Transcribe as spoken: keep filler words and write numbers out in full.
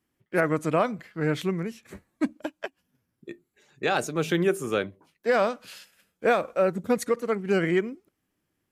Ja, Gott sei Dank. Wäre ja schlimm, wenn nicht. Ja, ist immer schön, hier zu sein. Ja, ja, äh, du kannst Gott sei Dank wieder reden.